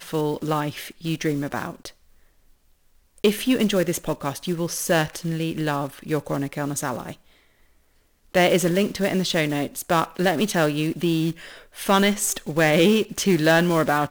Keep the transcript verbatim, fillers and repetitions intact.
full life you dream about. If you enjoy this podcast, you will certainly love Your Chronic Illness Ally. There is a link to it in the show notes, but let me tell you, the funnest way to learn more about